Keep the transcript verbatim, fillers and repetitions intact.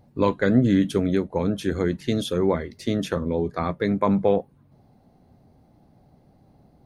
落緊雨仲要趕住去天水圍天祥路打乒乓波